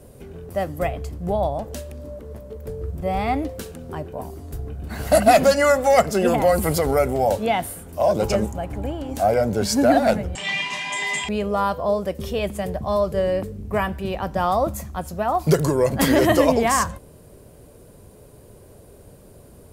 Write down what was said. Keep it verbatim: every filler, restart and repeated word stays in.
the red wall, then I born. Then you were born, so you yes. were born from some red wall. Yes. Oh, that's just like these. I understand. We love all the kids and all the grumpy adults as well. The grumpy adults? Yeah.